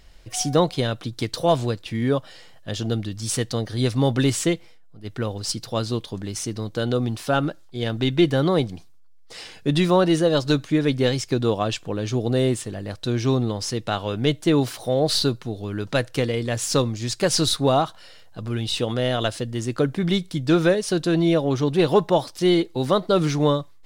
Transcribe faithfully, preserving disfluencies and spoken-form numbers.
Accident qui a impliqué trois voitures. Un jeune homme de dix-sept ans grièvement blessé. On déplore aussi trois autres blessés, dont un homme, une femme et un bébé d'un an et demi. Du vent et des averses de pluie avec des risques d'orage pour la journée. C'est l'alerte jaune lancée par Météo France pour le Pas-de-Calais et la Somme jusqu'à ce soir. À Boulogne-sur-Mer, la fête des écoles publiques qui devait se tenir aujourd'hui est reportée au vingt-neuf juin.